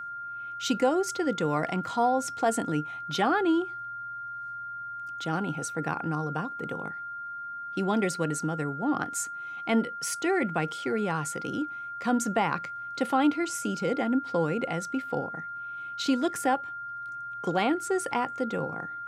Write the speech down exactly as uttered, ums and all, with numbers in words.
She goes to the door and calls pleasantly, "Johnny!" Johnny has forgotten all about the door. He wonders what his mother wants, and, stirred by curiosity, comes back to find her seated and employed as before. She looks up, glances at the door,